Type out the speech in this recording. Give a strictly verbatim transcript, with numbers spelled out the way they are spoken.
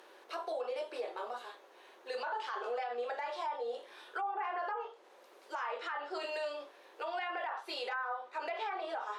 ผ้าปูนี่ได้เปลี่ยนบ้างไหมคะหรือมาตรฐานโรงแรมนี้มันได้แค่นี้โรงแรมเราต้องหลายพันคืนนึงโรงแรมระดับสี่ดาวทำได้แค่นี้เหรอคะ